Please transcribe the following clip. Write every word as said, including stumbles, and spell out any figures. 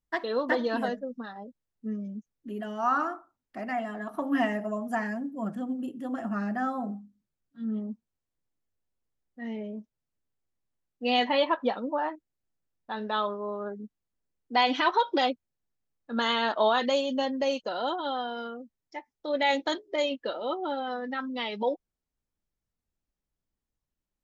Tách, kiểu bây giờ hơi thương mại. Ừ. Vì đó cái này là nó không hề có bóng dáng của thương bị thương mại hóa đâu. Ừ. Đây. Nghe thấy hấp dẫn quá, lần đầu đang háo hức đây mà. Ủa đi nên đi cỡ uh, chắc tôi đang tính đi cỡ uh, năm ngày bốn